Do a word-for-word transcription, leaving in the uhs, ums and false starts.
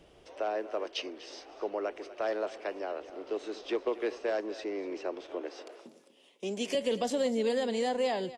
Está en Tabachines, como la que está en Las Cañadas. Entonces yo creo que este año sí iniciamos con eso. Indica que el paso de desnivel de Avenida Real